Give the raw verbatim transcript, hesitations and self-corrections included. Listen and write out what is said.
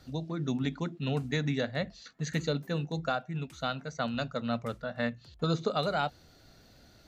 वो कोई duplicate note दे दिया है, जिसके चलते उनको काफ़ी नुकसान का सामना करना पड़ता है। तो दोस्तों अगर आप